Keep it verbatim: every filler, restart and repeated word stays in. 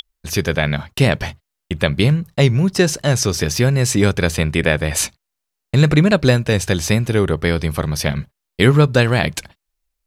Ciudadano, C E P, y también hay muchas asociaciones y otras entidades. En la primera planta está el Centro Europeo de Información, Europe Direct.